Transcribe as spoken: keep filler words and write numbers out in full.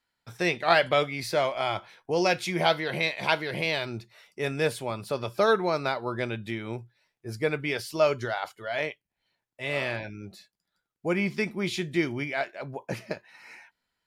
I think. All right, Bogey. So uh, we'll let you have your hand have your hand in this one. So the third one that we're gonna do is gonna be a slow draft, right? And what do you think we should do? We, I,